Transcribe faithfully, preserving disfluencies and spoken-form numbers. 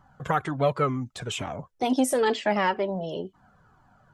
Proctor, welcome to the show. Thank you so much for having me.